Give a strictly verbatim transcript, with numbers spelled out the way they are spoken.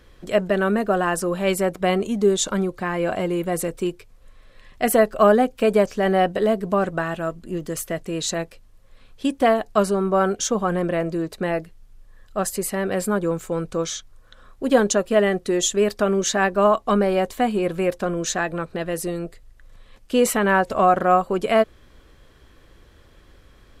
Ebben a megalázó helyzetben idős anyukája elé vezetik. Ezek a legkegyetlenebb, legbarbárabb üldöztetések. Hite azonban soha nem rendült meg. Azt hiszem, ez nagyon fontos. Ugyancsak jelentős vértanúsága, amelyet fehér vértanúságnak nevezünk. Készen állt arra, hogy el